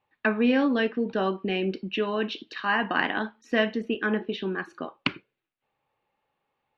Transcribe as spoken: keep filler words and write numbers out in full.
A real local dog named George Tirebiter served as the unofficial mascot.